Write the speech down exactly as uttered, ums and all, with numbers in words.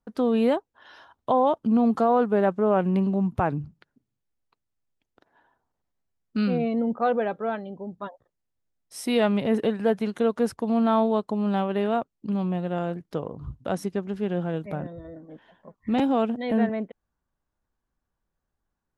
de tu vida o nunca volver a probar ningún pan. Mm, Eh, nunca volver a probar ningún pan. sí, a mí es- el dátil creo que es como una uva, como una breva, no me agrada del todo, así que prefiero dejar el Sí, no, pan. no, no, a mí tampoco. Mejor, No, y en- realmente